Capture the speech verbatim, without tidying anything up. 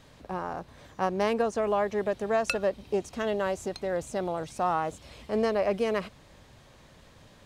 Uh, uh, mangoes are larger, but the rest of it, it's kind of nice if they're a similar size. And then again, a